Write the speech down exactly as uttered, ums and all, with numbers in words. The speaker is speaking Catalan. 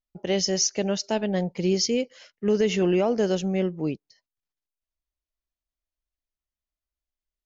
empreses que no estaven en crisi l'u de juliol de dos mil vuit.